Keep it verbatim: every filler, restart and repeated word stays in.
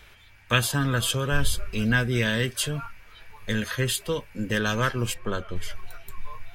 Pasan las horas y nadie ha hecho el gesto de lavar los platos.